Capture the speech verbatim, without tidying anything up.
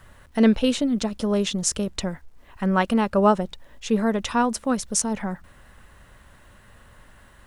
An impatient ejaculation escaped her, and like an echo of it, she heard a child's voice beside her.